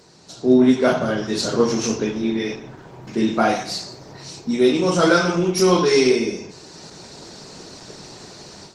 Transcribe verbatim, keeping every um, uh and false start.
públicas para el desarrollo sostenible del país. Y venimos hablando mucho de